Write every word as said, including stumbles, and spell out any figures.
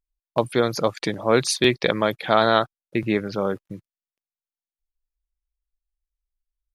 ob wir uns auf den Holzweg der Amerikaner begeben sollten.